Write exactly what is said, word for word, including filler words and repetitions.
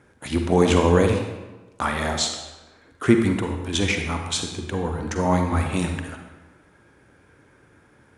"Are you boys all ready?" I asked, creeping to a position opposite the door and drawing my handgun.